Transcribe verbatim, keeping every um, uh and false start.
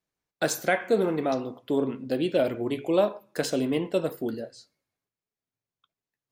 Es tracta d'un animal nocturn de vida arborícola que s'alimenta de fulles.